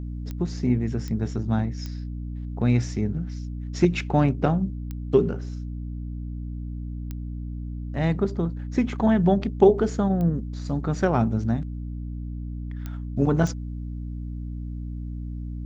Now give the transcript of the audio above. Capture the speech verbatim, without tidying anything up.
possíveis, assim, dessas mais conhecidas. Sitcom, então, todas. É gostoso. Sitcom é bom que poucas são, são canceladas, né? Uma das